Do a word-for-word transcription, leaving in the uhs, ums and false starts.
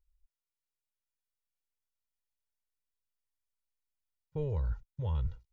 four, one.